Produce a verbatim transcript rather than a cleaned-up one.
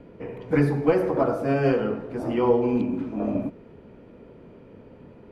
presupuesto para hacer, qué sé yo, un, un